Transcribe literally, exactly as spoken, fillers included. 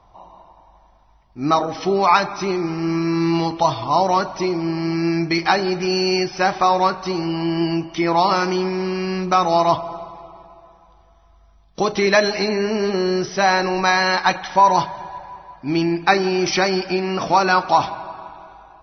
مرفوعة مطهرة بأيدي سفرة كرام بررة قتل الإنسان ما أكفره من أي شيء خلقه